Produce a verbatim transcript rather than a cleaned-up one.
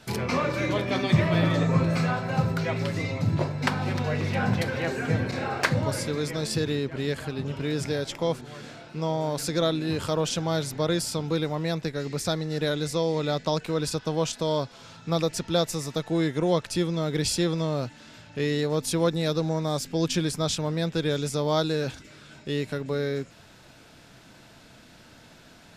Только ноги появились. После выездной серии приехали, не привезли очков, но сыграли хороший матч с Борисом. Были моменты, как бы сами не реализовывали, отталкивались от того, что надо цепляться за такую игру, активную, агрессивную. И вот сегодня, я думаю, у нас получились наши моменты, реализовали. И как бы